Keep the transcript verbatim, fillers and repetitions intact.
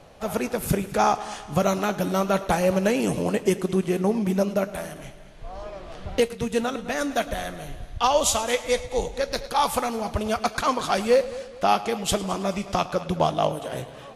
तफरी ते अफ्रीका वराना गल्लां दा टाइम नहीं, हुण एक दूजे नूं मिलन दा टाइम है, एक दूजे नाल बहन दा टाइम है। आओ सारे एक हो के ते काफरां नूं अपनियां अखां विखाईए ताकि मुसलमानां दी ताकत दुबाला हो जाए।